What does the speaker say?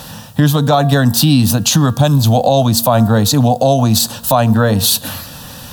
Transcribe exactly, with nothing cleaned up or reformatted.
Here's what God guarantees, that true repentance will always find grace. It will always find grace.